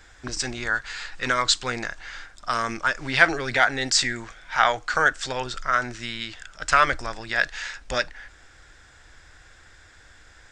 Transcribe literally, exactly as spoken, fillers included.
is in the air, and I'll explain that. Um, I, we haven't really gotten into how current flows on the atomic level yet, but